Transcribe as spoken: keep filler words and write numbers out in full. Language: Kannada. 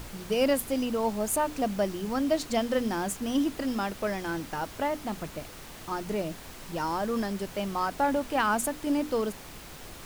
ಇದೇ ರಸ್ತೆಲಿರೋ ಹೊಸ ಕ್ಲಬ್ಬಲ್ಲಿ ಒಂದಷ್ಟು ಜನರನ್ನ ಸ್ನೇಹಿತರನ್ನ ಮಾಡ್ಕೊಳ್ಳೋಣ ಅಂತ ಪ್ರಯತ್ನ ಪಟ್ಟೆ, ಆದ್ರೆ ಯಾರೂ ನನ್ ಜೊತೆ ಮಾತಾಡೋಕೆ ಆಸಕ್ತಿನೇ ತೋರಿಸ್